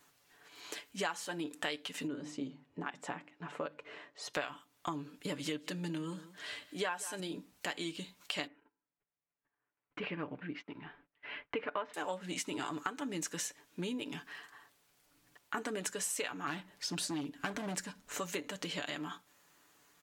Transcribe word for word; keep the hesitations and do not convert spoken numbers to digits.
Jeg er sådan en, der ikke kan finde ud af at sige nej tak, når folk spørger, om jeg vil hjælpe dem med noget. Jeg er sådan en, der ikke kan. Det kan være overbevisninger. Det kan også være overbevisninger om andre menneskers meninger. Andre mennesker ser mig som sådan en. Andre mennesker forventer det her af mig.